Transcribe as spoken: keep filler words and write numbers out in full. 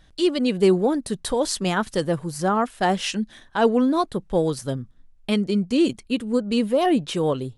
Even if they want to toss me after the hussar fashion, I will not oppose them. And indeed, it would be very jolly.